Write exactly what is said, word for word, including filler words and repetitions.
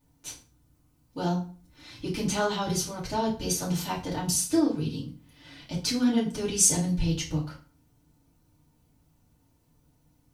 Well, you can tell how this worked out based on the fact that I'm still reading a two hundred thirty-seven page book.